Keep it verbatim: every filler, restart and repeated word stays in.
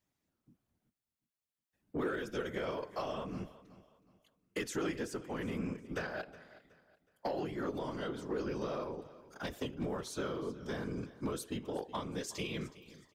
Where is there to go? Um, it's really disappointing that all year long I was really low. I think more so than most people on this team.